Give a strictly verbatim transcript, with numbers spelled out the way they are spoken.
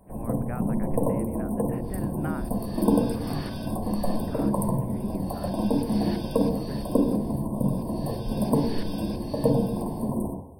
form. God, like I can stand, you know, that, that, that is not God sees us.